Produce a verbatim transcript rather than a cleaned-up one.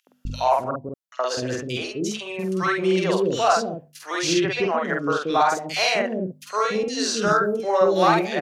Offer listeners eighteen free meals plus free shipping on your first box and free dessert for life.